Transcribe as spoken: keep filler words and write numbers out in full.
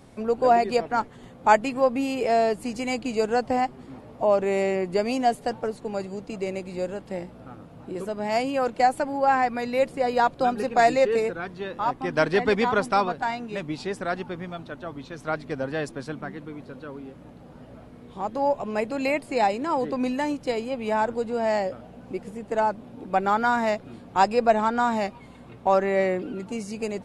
हम लोग को है कि अपना पार्टी को भी सींचने की जरूरत है और जमीन स्तर पर उसको मजबूती देने की जरूरत है। ये तो सब है ही। और क्या सब हुआ है, मैं लेट से आई, आप तो हमसे पहले थे। राज्य के दर्जे पे भी प्रस्ताव बताएंगे, विशेष राज्य पे भी मैम चर्चा, विशेष राज्य के दर्जा स्पेशल पैकेज पे भी चर्चा हुई है। हाँ तो मैं तो लेट से आई ना, वो तो मिलना ही चाहिए। बिहार को जो है विकसित बनाना है, आगे बढ़ाना है और नीतीश जी के